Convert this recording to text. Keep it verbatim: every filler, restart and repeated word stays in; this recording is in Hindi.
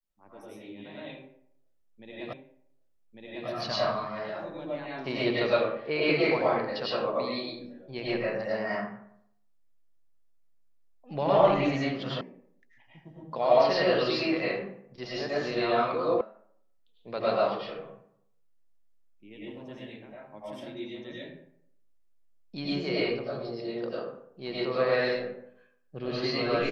हाँ तो सही है ना एक। मेरे ख्याल मेरे ख्याल से अच्छा हाँ हाँ यार, कोई बात नहीं, आप ठीक है, चलो एक एक एक पॉइंट, पॉइंट चलो चलो अभी अभी ये ये करते करते हैं। हैं। बहुत बहुत इजी इजी पूछो। पूछो। कौन से ऋषि थे जिसने श्री राम को, बताओ चलो। ये तो मुझे नहीं पता, ऑप्शन दीजिए मुझे। इजी है एकदम, इजी है ये तो। ये तो है ऋषि वशिष्ठ,